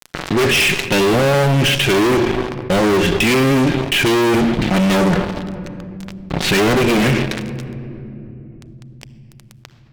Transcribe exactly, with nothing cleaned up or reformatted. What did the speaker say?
which belongs to or is due to another. I'll say that again.